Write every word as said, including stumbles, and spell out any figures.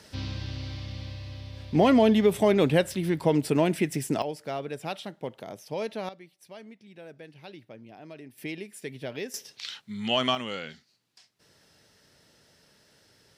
Moin moin liebe Freunde und herzlich willkommen zur neunundvierzigsten Ausgabe des Hartschnack-Podcasts. Heute habe ich zwei Mitglieder der Band Hallig bei mir. Einmal den Felix, der Gitarrist. Moin Manuel.